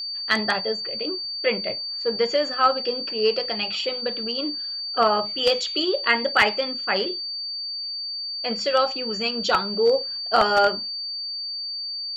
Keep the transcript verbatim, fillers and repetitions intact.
and that is getting printed. So this is how we can create a connection between uh, P H P and the Python file instead of using Django uh,